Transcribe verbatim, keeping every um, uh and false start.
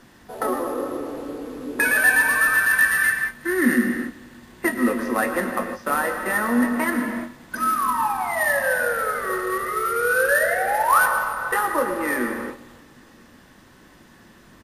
Hmm. It looks like an upside-down M. W.